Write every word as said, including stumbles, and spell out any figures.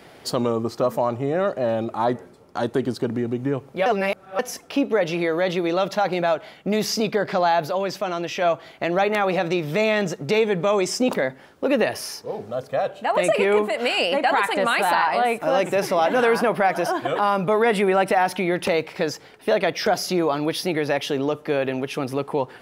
some of the stuff on here, and I, I think it's going to be a big deal. Yep. Let's keep Reggie here. Reggie, we love talking about new sneaker collabs, always fun on the show. And right now we have the Vans David Bowie sneaker. Look at this. Oh, nice catch. That looks Thank like you. It can fit me. They that looks like my that. size. Like, I like this a lot. No, there was no practice. Yep. Um, but Reggie, we like to ask you your take, because I feel like I trust you on which sneakers actually look good and which ones look cool.